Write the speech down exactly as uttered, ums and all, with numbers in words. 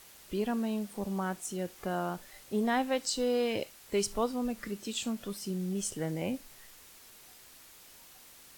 спираме информацията и най-вече да използваме критичното си мислене,